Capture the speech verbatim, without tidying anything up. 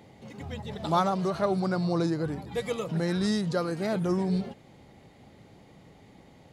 maanaam du xew mu ne moo la yëkkati mais lii Jamaïcain da